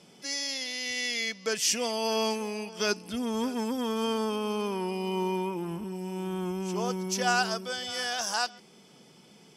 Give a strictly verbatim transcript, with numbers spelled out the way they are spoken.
بشوق دور شد کعبه حق